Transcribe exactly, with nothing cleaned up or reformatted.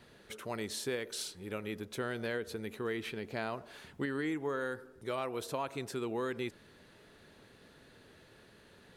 twenty-six, you don't need to turn there, it's in the creation account. We read where God was talking to the Word, and he